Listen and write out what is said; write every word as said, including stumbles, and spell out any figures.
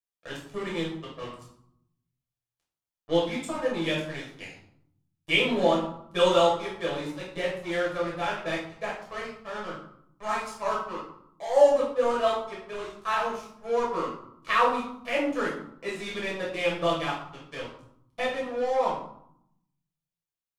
is tuning into the Broncos. Well, if you tuned into yesterday's game, game one, Philadelphia Phillies against the Arizona Diamondbacks, you got Trey Turner, Bryce Harper, all the Philadelphia Phillies, Kyle Schwarber, Howie Kendrick is even in the damn dugout for the Phillies. Kevin Wong.